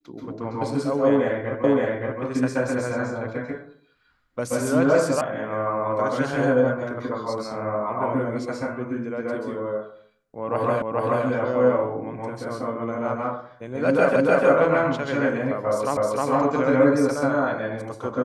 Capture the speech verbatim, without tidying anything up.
وكنت منبسط أوي يعني كانت يعني كانت والدتي تسألني أسئلة ساعات أنا فاكر. بس بس دلوقتي دلوقتي الصراحة يعني أنا ما أعتقدش إن إحنا هنبقى نعمل كده خالص. أنا عمري ما مثلا بنزل دلوقتي و- وأروح ل- وأروح ل- لأخويا ومامتي مثلا وأقول لهم يلا نلعب، لأن دلوقتي دلوقتي دلوقتي أوقات أنا مش شغال يعني. فالصراحة الصراحة مراتي دلوقتي بس أنا يعني مفتقدها.